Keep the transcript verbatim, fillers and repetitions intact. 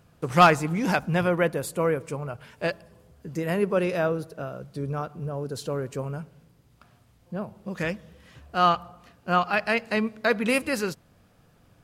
Surprise, if you have never read the story of Jonah. Uh, did anybody else uh, do not know the story of Jonah? No, okay. Uh, now, I, I, I believe this is